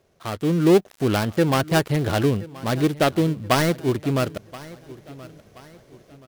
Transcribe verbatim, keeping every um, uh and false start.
हातूंत लोक फुलांचे माथ्याक हें घालून मागीर तातूंत बांयंत उडकी मारतात.